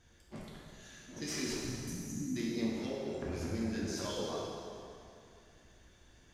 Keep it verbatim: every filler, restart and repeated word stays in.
This is the importance with wind and solar.